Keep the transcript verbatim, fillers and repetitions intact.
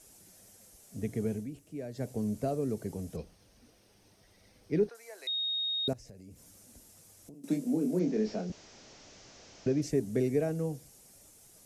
de que Berbisky haya contado lo que contó. El otro día leí a Lázari un tuit muy, muy interesante. Le dice: Belgrano